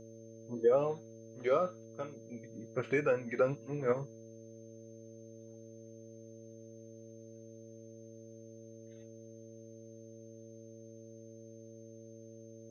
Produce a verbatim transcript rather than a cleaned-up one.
Ja, ja, kann, ich verstehe deinen Gedanken, ja.